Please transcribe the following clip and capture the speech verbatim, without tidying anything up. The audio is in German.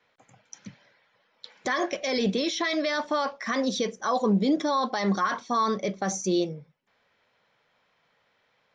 Dank L E D-Scheinwerfer kann ich jetzt auch im Winter beim Radfahren etwas sehen.